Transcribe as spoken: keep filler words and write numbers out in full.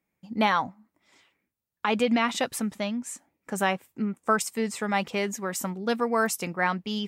Now, I did mash up some things because I first foods for my kids were some liverwurst and ground beef